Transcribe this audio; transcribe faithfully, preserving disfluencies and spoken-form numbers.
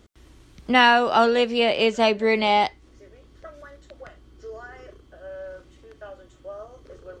No, Olivia is a brunette.